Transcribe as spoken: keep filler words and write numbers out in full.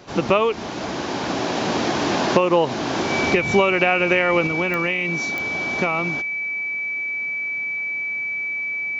the boat. Boat will get floated out of there when the winter rains come.